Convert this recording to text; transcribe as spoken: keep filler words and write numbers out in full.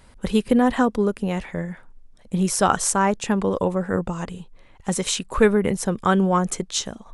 But he could not help looking at her, and he saw a sigh tremble over her body, as if she quivered in some unwanted chill.